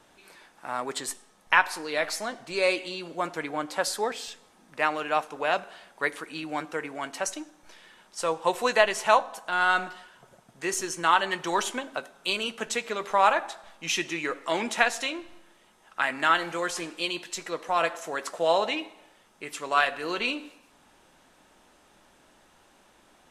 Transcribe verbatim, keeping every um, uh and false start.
uh, which is absolutely excellent. D A E one thirty-one test source, downloaded off the web, great for E one thirty-one testing. So hopefully that has helped. Um, this is not an endorsement of any particular product. You should do your own testing. I'm not endorsing any particular product for its quality, its reliability,